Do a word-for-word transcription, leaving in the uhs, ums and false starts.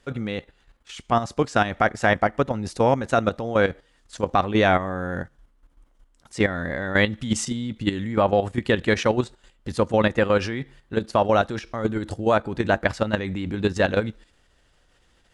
mais je pense pas que ça impacte, ça impacte pas ton histoire. Mais tu sais, admettons, euh, tu vas parler à un, un, un N P C, puis lui, il va avoir vu quelque chose, puis tu vas pouvoir l'interroger. Là, tu vas avoir la touche un, deux, trois à côté de la personne avec des bulles de dialogue.